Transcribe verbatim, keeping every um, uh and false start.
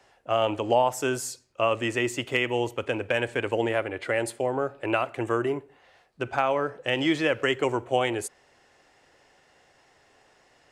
um, the losses of these A C cables, but then the benefit of only having a transformer and not converting the power. And usually that breakover point is